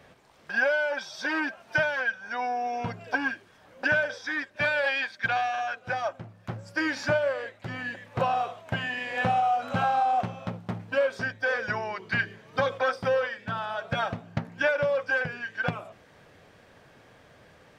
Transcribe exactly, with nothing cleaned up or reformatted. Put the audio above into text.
Bježite ljudi, bježite iz grada, stiže ekipa pijana. Bježite ljudi, dok postoji nada, jer ovdje igra